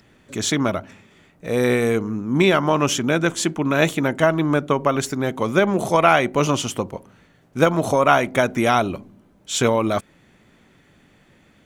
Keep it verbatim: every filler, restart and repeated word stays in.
και σήμερα ε, μία μόνο συνέντευξη που να έχει να κάνει με το Παλαιστινιακό. Δεν μου χωράει, πώς να σας το πω, δεν μου χωράει κάτι άλλο σε όλα αυτά.